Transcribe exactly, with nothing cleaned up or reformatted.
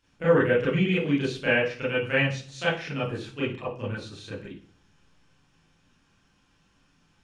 Farragut immediately dispatched an advanced section of his fleet up the Mississippi.